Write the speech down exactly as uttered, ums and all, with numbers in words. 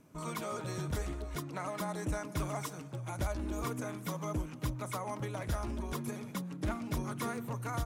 Good no they pay. Now not the time to hustle. I got no time for bubble. Cause I won't be like Dangote. Dango, I drive for car.